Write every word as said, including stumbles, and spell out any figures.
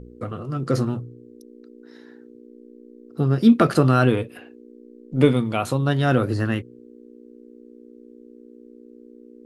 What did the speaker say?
かな。なんかその、そのインパクトのある部分がそんなにあるわけじゃない